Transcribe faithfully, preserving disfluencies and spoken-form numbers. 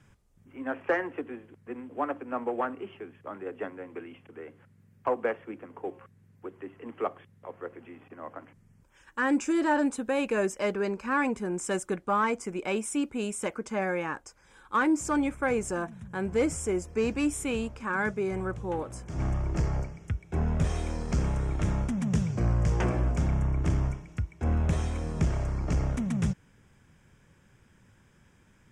In a sense, it is the, one of the number one issues on the agenda in Belize today, how best we can cope with this influx of refugees in our country. And Trinidad and Tobago's Edwin Carrington says goodbye to the A C P Secretariat. I'm Sonia Fraser, and this is B B C Caribbean Report.